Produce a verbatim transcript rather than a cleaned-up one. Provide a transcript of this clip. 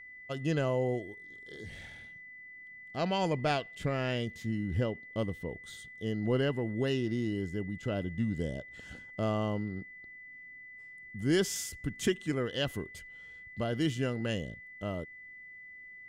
uh, you know, I'm all about trying to help other folks in whatever way it is that we try to do that. Um, this particular effort by this young man, uh,